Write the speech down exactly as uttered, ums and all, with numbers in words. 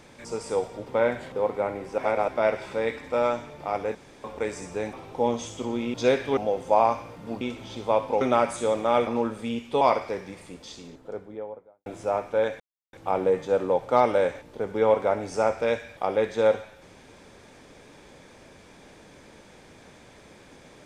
să se ocupe de organizarea perfectă ale prezidentului, construi jetul promova și va promova național anul viitor foarte dificil. Trebuie organizate alegeri locale, trebuie organizate alegeri